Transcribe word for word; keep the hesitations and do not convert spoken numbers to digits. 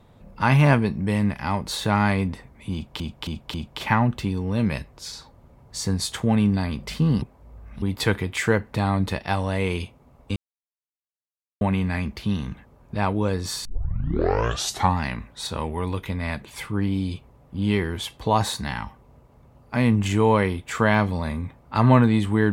I haven't been outside the county limits since twenty nineteen. We took a trip down to L A in twenty nineteen. That was last time, so we're looking at three years plus now. I enjoy traveling. I'm one of these weird